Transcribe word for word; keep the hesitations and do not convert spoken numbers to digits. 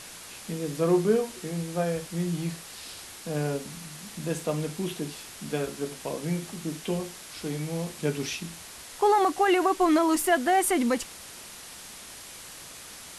Він їх заробив, і він знає, він їх е, десь там не пустить, де, де попав. Він купив те, що йому для душі. Коли Миколі виповнилося десять, батьки